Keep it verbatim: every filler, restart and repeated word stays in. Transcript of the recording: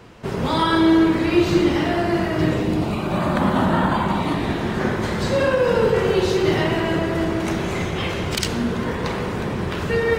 Two, Venetian F. Three.